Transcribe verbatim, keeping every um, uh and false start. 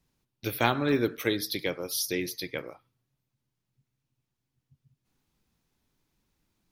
The family that prays together stays together.